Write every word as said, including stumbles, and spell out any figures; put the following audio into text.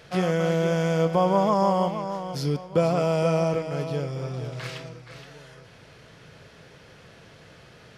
بابام زود بر نگرد.